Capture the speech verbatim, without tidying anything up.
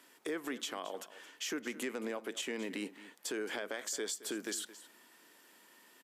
Every child should be given the opportunity to have access to this